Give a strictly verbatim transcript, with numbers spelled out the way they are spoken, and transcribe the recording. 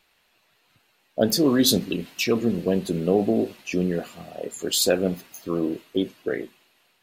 Until recently, children went to Noble Junior High for seventh through eighth grade.